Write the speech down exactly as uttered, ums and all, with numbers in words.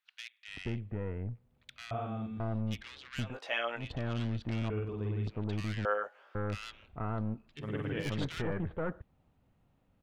big day. Um, um, he goes around the town and he's town and he's doing all the ladies, the ladies, her, her. Um, from the kid.